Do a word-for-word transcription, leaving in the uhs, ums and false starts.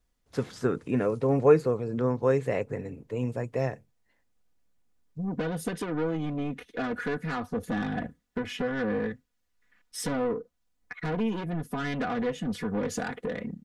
to, to you know, doing voiceovers and doing voice acting and things like that. Well, that is such a really unique uh, career path with that, for sure. So, how do you even find auditions for voice acting?